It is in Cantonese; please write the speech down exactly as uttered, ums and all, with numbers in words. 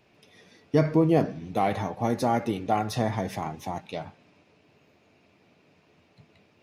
一般人唔戴頭盔揸電單車係犯法㗎